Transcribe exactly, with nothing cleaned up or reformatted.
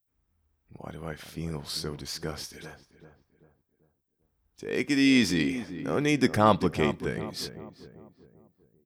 Why do I feel so disgusted? Take it easy. No need to complicate things.